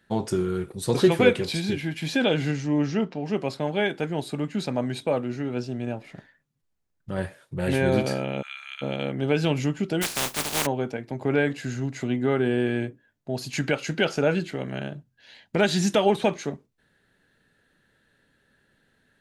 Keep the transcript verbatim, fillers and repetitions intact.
te Parce concentrer, qu'en tu vois, fait, tu sais, captiver. tu, tu sais, là, je joue au jeu pour jouer. Parce qu'en vrai, t'as vu, en solo queue, ça m'amuse pas. Le jeu, vas-y, il m'énerve. Tu vois. Ouais, bah Mais, je me doute. euh, euh, mais vas-y, en duo queue, t'as vu, c'est un peu drôle en vrai. T'es avec ton collègue, tu joues, tu rigoles et. Bon, si tu perds, tu perds, c'est la vie, tu vois. Mais, mais là, j'hésite à roll swap, tu vois.